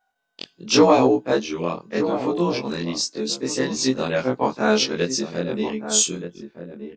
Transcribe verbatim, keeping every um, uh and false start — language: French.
João Padua est un photojournaliste spécialisé dans les reportages relatifs à l'Amérique du Sud.